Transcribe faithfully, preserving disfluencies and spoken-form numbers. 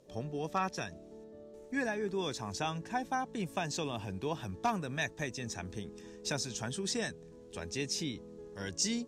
蓬勃发展。越来越多的厂商开发并贩售了很多很棒的 Mac 配件产品，像是传输线、转接器、耳机、